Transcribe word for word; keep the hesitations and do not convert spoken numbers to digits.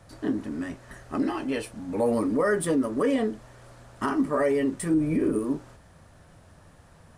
Listen to me. I'm not just blowing words in the wind. I'm praying to you